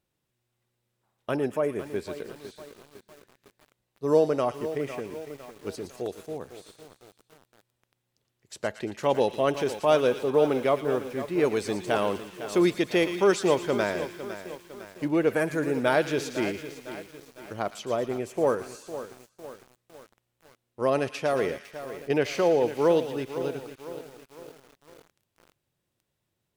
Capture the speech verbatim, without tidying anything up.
Uninvited visitors. The Roman occupation was in full force. Expecting trouble, Pontius Pilate, the Roman governor of Judea, was in town so he could take personal command. He would have entered in majesty, perhaps riding his horse, or on a chariot, in a show of worldly political.